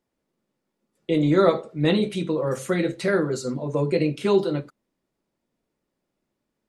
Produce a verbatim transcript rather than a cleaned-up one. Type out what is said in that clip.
In Europe, many people are afraid of terrorism, although getting killed in a